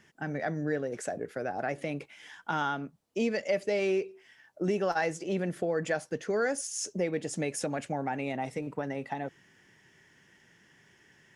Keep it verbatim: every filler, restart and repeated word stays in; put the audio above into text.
I'm I'm really excited for that. I think um, even if they legalized even for just the tourists, they would just make so much more money. And I think when they kind of